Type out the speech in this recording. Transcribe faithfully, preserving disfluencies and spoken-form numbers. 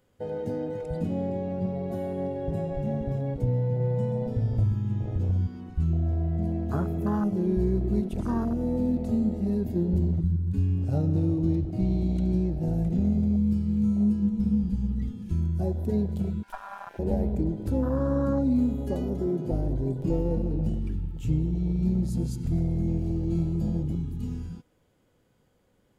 Our Father which art in heaven, hallowed be thy name. I thank you that I can call you Father by the blood Jesus gave.